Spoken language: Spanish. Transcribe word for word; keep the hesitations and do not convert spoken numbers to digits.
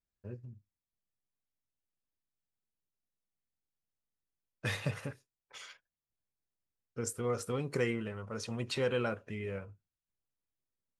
Estuvo, estuvo increíble, me pareció muy chévere la actividad.